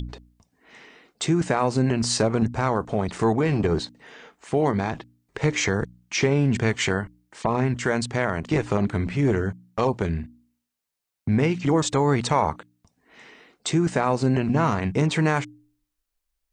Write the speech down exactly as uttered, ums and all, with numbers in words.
two thousand seven PowerPoint for Windows. Format, picture, change picture, find transparent GIF on computer, open. Make your story talk. two thousand nine International